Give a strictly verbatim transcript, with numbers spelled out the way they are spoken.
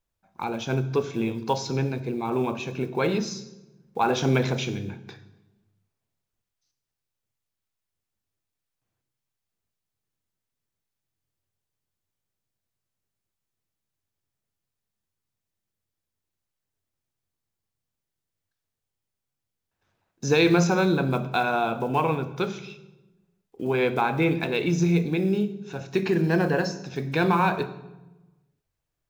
علشان الطفل يمتص منك المعلومة بشكل كويس، وعلشان ما يخافش منك. زي مثلا لما ابقى بمرن الطفل وبعدين الاقيه زهق مني، فافتكر ان انا درست في الجامعة